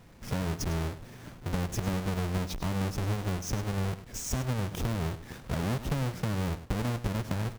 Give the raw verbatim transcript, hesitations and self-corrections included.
seventeen, back to the reach almost one hundred seventy, seventy K. Like, you came from thirty, thirty-five